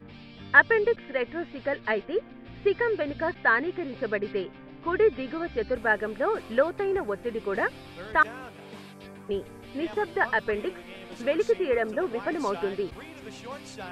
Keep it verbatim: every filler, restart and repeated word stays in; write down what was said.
Appendix retrocaecal అయితే సికమ్ వెనుక స్థానీకరించబడితే కుడి దిగువ చతుర్భాగంలో లోతైన ఒత్తిడి కూడా నిశ్శబ్ద అపెండిక్స్ వెలికి తీయడంలో విఫలమవుతుంది.